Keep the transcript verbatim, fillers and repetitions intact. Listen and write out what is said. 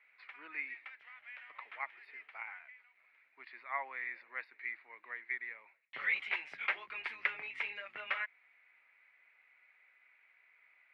It's really a cooperative vibe, which is always a recipe for a great video. Greetings, welcome to the meeting of the mind.